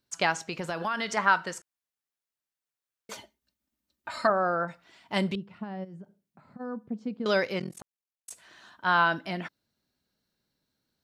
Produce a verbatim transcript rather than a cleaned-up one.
guest because I wanted to have this with her, and because her particular insights um, and her